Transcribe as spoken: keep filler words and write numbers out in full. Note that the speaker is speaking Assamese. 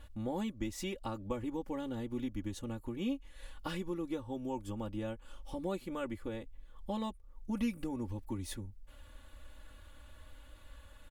মই বেছি আগবাঢ়িব পৰা নাই বুলি বিবেচনা কৰি আহিবলগীয়া হোমৱৰ্ক জমা দিয়াৰ সময়সীমাৰ বিষয়ে অলপ উদ্বিগ্ন অনুভৱ কৰিছোঁ।